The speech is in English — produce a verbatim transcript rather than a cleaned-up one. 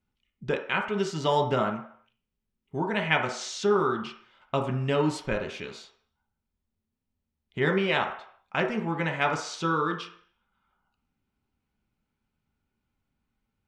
that after this is all done, we're going to have a surge of nose fetishes. Hear me out. I think we're going to have a surge